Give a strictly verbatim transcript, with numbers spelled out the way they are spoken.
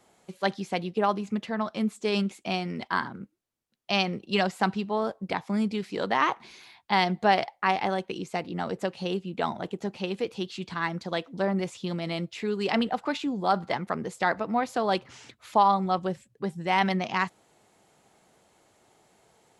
It's like you said, you get all these maternal instincts and, um, and, you know, some people definitely do feel that. Um, but I, I like that you said, you know, it's okay if you don't. Like, it's okay if it takes you time to like learn this human and truly, I mean, of course you love them from the start, but more so like fall in love with with them and they ask